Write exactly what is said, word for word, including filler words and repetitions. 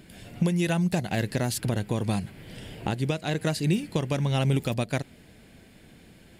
menyiramkan air keras kepada korban. Akibat air keras ini, korban mengalami luka bakar